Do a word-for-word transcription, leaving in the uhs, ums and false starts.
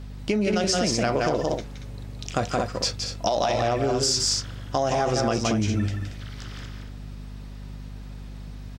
Give me a nice thing and I will help. I can't. All I have is... All I have is my dream.